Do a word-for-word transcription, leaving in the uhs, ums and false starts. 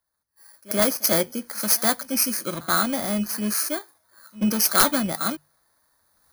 Gleichzeitig verstärkten sich urbane Einflüsse und es gab eine Anpassung